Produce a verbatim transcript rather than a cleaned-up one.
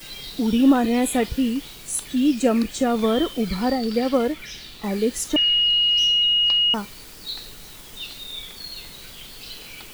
उडी मारण्यासाठी स्की जंपच्या वर उभा राहिल्यावर ॲलेक्सच्या